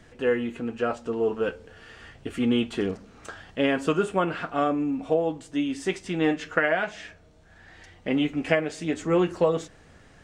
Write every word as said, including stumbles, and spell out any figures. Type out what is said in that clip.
There you can adjust a little bit if you need to. And so this one um, holds the sixteen inch crash, and you can kind of see it's really close.